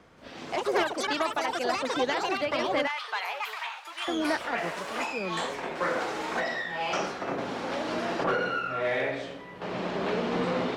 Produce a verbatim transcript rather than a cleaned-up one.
Este es el objetivo para que la sociedad llegue a ser para ellos. Tuvieron una agropreparación. Eso.